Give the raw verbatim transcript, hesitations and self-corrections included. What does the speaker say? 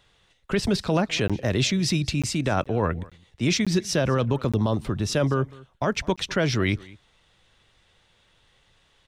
Christmas collection at issues e t c dot org, the Issues Etc. Book of the Month for December, Archbooks Treasury,